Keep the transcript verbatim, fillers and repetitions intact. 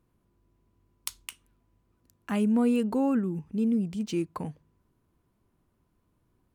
Àìmọye góòlù nínú ìdíje kan.